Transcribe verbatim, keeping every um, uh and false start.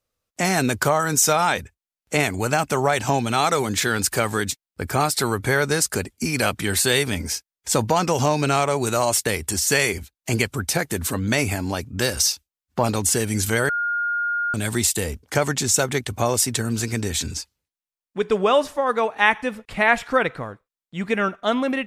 And the car inside. And without the right home and auto insurance coverage, the cost to repair this could eat up your savings. So bundle home and auto with Allstate to save and get protected from mayhem like this. Bundled savings vary in every state. Coverage is subject to policy terms and conditions. With the Wells Fargo Active Cash Credit Card, you can earn unlimited